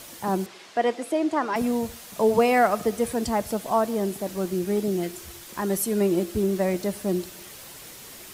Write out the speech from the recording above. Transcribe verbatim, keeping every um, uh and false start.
Um, but at the same time, are you aware of the different types of audience that will be reading it? I'm assuming it being very different.